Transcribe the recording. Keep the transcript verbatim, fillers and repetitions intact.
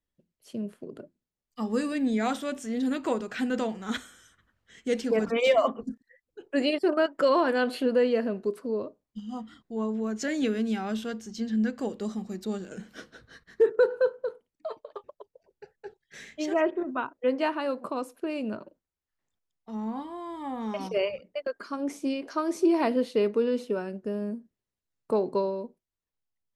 幸福的。哦，我以为你要说紫禁城的狗都看得懂呢，也挺也会做没有，菜。紫禁城的狗好像吃的也很不错。哦，我我真以为你要说紫禁城的狗都很会做人。应该是吧？人家还有 cosplay 呢。那哦，谁？那个康熙，康熙还是谁？不是喜欢跟狗狗？